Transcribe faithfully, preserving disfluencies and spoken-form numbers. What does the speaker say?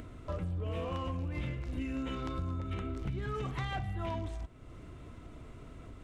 What's wrong with you? You act so